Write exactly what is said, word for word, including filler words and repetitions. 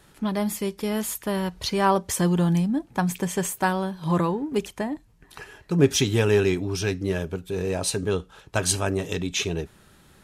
V Mladém světě jste přijal pseudonym, tam jste se stal Horou, vidíte? To mi přidělili úředně, protože já jsem byl takzvaně edičně